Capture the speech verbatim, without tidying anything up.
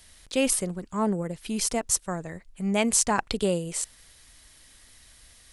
Jason went onward a few steps further, and then stopped to gaze.